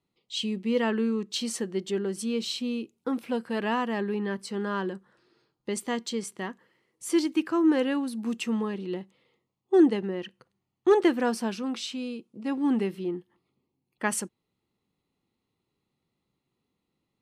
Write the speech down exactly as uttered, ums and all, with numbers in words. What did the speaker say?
și iubirea lui ucisă de gelozie și înflăcărarea lui națională. Peste acestea se ridicau mereu zbuciumările. Unde merg? Unde vreau să ajung și de unde vin? Ca să